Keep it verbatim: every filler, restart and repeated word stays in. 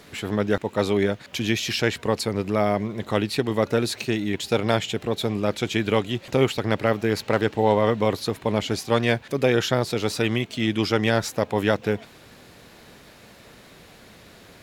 się w mediach pokazuje, trzydzieści sześć procent dla Koalicji Obywatelskiej i czternaście procent dla Trzeciej Drogi. To już tak naprawdę jest prawie połowa wyborców po naszej stronie. To daje szansę, że sejmiki i duże miasta, powiaty